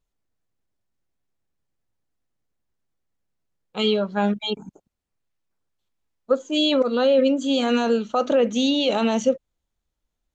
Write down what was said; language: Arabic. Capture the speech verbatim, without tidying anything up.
ايوه فاهمك. بصي والله يا بنتي، انا الفتره دي انا سبت